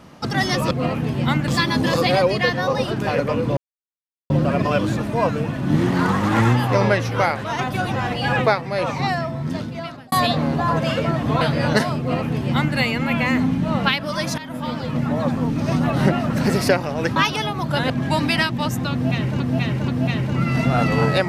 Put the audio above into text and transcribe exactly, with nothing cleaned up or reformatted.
Outra olha assim. Está na traseira tirada ali. Está a maleva se fode. Ele mexe o carro. O carro mexe. Sim. André, anda cá. Pai, vou deixar o Rolly. Vai deixar o Rolly. Ai, olha o meu cabelo. Vou virar para o tocar, tocar, tocar.